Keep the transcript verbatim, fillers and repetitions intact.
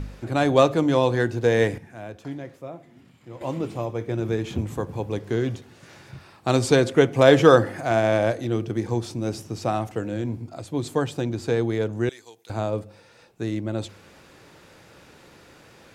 Can I welcome you all here today uh, to N I C F A, you know, on the topic Innovation for Public Good. And as I say, it's a great pleasure uh, you know, to be hosting this this afternoon. I suppose first thing to say, we had really hoped to have the Minister